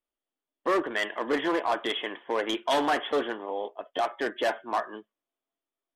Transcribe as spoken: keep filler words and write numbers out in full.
Bergman originally auditioned for the "All My Children" role of Doctor Jeff Martin.